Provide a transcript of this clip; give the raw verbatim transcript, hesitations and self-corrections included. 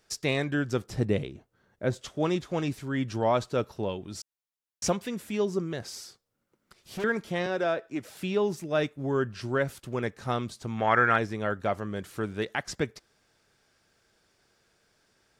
standards of today, as twenty twenty-three draws to a close, something feels amiss. Here in Canada, it feels like we're adrift when it comes to modernizing our government for the expectation